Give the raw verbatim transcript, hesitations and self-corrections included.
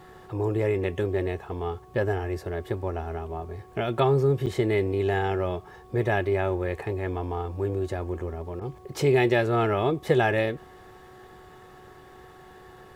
အမုန်းတရားတွေနဲ့တုံ့ပြန်တဲ့အခါမှာပြဿနာတွေဆိုတာဖြစ်ပေါ်လာတာပါပဲအဲ့တော့အကောင်းဆုံးဖြစ်ရှင်တဲ့နီလန်ကတော့မေတ္တာတရားကိုပဲခိုင်ခိုင်မာမာမွေးမြူကြဖို့လိုတာပေါ့နော်အခြေခံကြဆုံးကတော့ဖြစ်လာတဲ့